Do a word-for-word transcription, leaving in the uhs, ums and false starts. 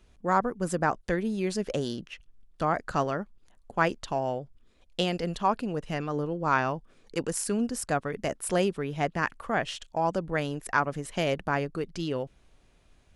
Robert was about thirty years of age, dark color, quite tall, and in talking with him a little while, it was soon discovered that slavery had not crushed all the brains out of his head by a good deal.